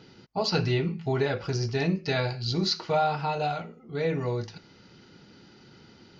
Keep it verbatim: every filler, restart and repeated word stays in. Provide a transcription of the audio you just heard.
Außerdem wurde er Präsident der Susquehanna Railroad.